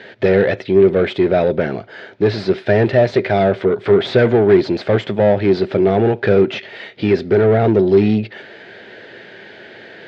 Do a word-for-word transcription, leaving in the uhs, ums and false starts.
there at the University of Alabama. This is a fantastic hire for, for several reasons. First of all, he is a phenomenal coach. He has been around the league